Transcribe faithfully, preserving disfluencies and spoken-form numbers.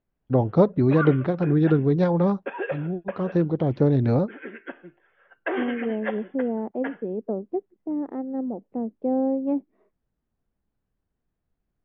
đoàn kết giữa gia đình, các thành viên gia đình với nhau đó. Anh muốn có thêm cái trò chơi này nữa. À, dạ, vậy thì à, em sẽ tổ chức cho anh à, một trò chơi nha.